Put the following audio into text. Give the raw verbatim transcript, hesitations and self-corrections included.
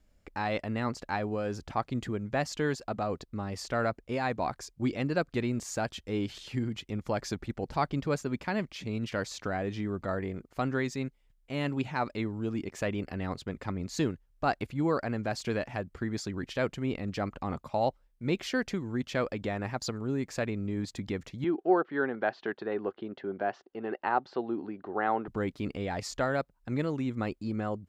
I announced I was talking to investors about my startup A I Box. We ended up getting such a huge influx of people talking to us that we kind of changed our strategy regarding fundraising, and we have a really exciting announcement coming soon. But if you were an investor that had previously reached out to me and jumped on a call, make sure to reach out again. I have some really exciting news to give to you. Or if you're an investor today looking to invest in an absolutely groundbreaking A I startup, I'm going to leave my email